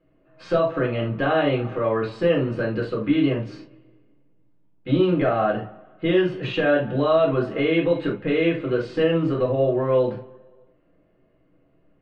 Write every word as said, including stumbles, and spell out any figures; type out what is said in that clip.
suffering and dying for our sins and disobedience. Being God, his shed blood was able to pay for the sins of the whole world.